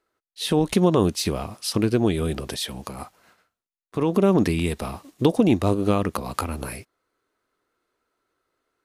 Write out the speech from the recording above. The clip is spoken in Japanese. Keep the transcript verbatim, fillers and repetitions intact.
小規模なうちはそれでも良いのでしょうが、プログラムで言えばどこにバグがあるかわからない。